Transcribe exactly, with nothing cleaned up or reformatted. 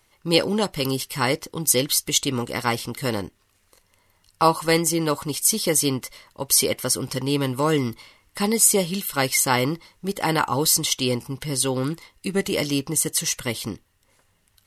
mehr Unabhängigkeit und Selbstbestimmung erreichen können. Auch wenn Sie noch nicht sicher sind, ob Sie etwas unternehmen wollen, kann es sehr hilfreich sein, mit einer außenstehenden Person über die Erlebnisse zu sprechen.